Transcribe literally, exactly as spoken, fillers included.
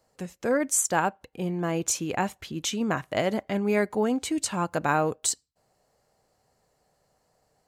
the third step in my T F P G method, and we are going to talk about